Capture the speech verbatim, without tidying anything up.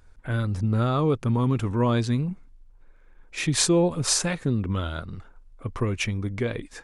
And now, at the moment of rising, she saw a second man approaching the gate.